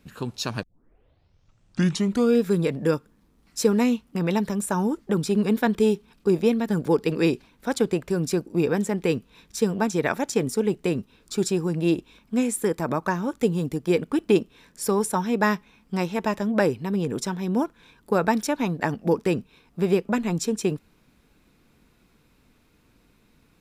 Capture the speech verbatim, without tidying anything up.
không trăm hai mươi tư. Tin chúng tôi vừa nhận được, chiều nay ngày mười lăm tháng sáu, đồng chí Nguyễn Văn Thi, Ủy viên Ban Thường vụ Tỉnh ủy, Phó Chủ tịch Thường trực Ủy ban nhân dân tỉnh, Trưởng Ban Chỉ đạo Phát triển Du lịch tỉnh chủ trì hội nghị nghe dự thảo báo cáo tình hình thực hiện quyết định số sáu trăm hai mươi ba ngày hai mươi ba tháng bảy năm hai nghìn không trăm hai mươi mốt của Ban Chấp hành Đảng bộ tỉnh về việc ban hành chương trình